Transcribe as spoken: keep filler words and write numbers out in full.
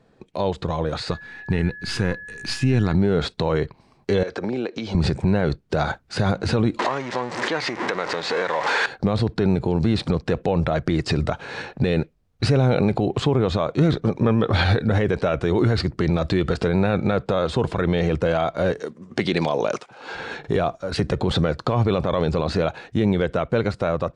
Australiassa, niin se siellä myös toi, että mille ihmiset näyttää. Se, se oli aivan käsittämätön se ero. Me asuttiin niin kuin viisi minuuttia Bondi Beachiltä, niin siellähän niin kuin suuri osa, me heitetään, että yhdeksänkymmentä pinnaa tyypeistä, niin näyttää surfarimiehiltä ja bikinimalleilta. Ja sitten kun sä menet kahvilan tai ravintolan siellä, jengi vetää pelkästään, otat